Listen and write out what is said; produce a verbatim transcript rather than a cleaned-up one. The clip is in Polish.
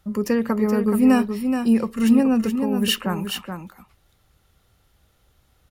butelka białego wina i opróżniona do połowy szklanka.